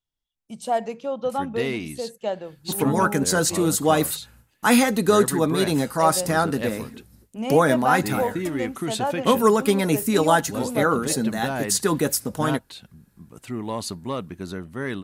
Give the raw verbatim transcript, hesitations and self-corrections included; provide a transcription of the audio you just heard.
İçerideki odadan böyle bir ses geldi. Mister Morgan says to his wife, I had to go to a meeting across town today. Boy, am I tired. Overlooking any theological errors in that, it still gets the point. Through loss of blood, because there's very